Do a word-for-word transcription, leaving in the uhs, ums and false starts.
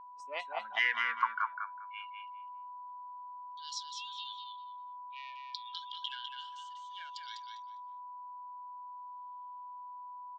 ですね。あのゲームとかも。